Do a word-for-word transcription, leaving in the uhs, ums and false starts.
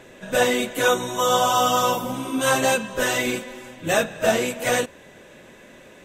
لبيك اللهم لبيك لبيك